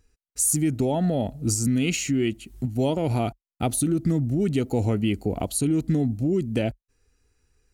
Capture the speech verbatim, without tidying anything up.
свідомо знищують ворога абсолютно будь-якого віку, абсолютно будь-де.